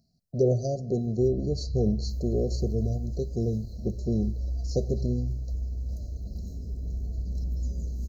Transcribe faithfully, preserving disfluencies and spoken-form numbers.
There have been various hints towards a romantic link between Secretary